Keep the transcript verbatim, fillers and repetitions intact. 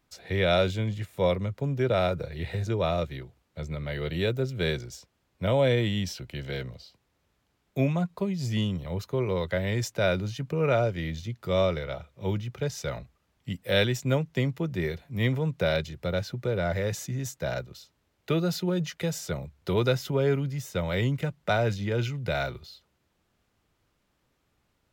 reagem de forma ponderada e razoável, mas na maioria das vezes não é isso que vemos. Uma coisinha os coloca em estados deploráveis de cólera ou de pressão, e eles não têm poder nem vontade para superar esses estados. Toda a sua educação, toda a sua erudição é incapaz de ajudá-los.